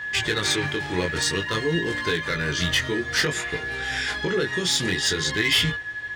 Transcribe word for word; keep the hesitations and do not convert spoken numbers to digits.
Štěna soutoku Labe s Vltavou obtékané říčkou Pšovkou. Podle Kosmy se zdejší